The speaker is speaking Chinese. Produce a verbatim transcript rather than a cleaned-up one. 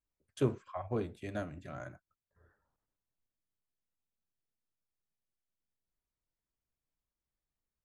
政府还会接难民进来呢？